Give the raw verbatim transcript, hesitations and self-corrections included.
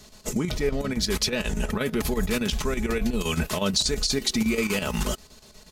Weekday mornings at ten, right before Dennis Prager at noon on six sixty A M.